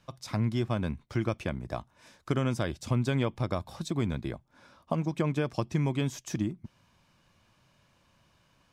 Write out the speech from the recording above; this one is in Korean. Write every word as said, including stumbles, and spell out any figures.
장기화는 불가피합니다. 그러는 사이 전쟁 여파가 커지고 있는데요. 한국 경제의 버팀목인 수출이